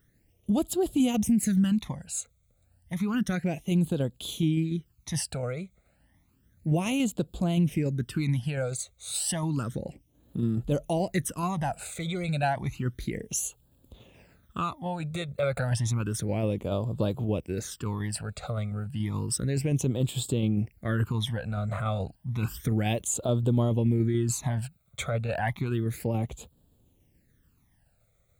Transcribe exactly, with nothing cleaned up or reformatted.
What's with the absence of mentors? If we want to talk about things that are key to story, why is the playing field between the heroes so level? Mm. They're all. It's all about figuring it out with your peers. Uh, well, we did have a conversation about this a while ago of like what the stories we're telling reveals. And there's been some interesting articles written on how the threats of the Marvel movies have tried to accurately reflect